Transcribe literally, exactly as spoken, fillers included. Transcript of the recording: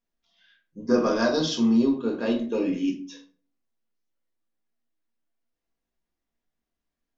De vegades somio que caic del llit.